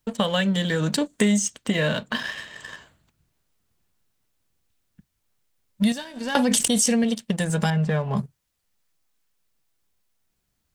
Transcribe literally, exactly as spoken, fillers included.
falan geliyordu. Çok değişikti ya. Güzel güzel vakit geçirmelik bir dizi bence ama.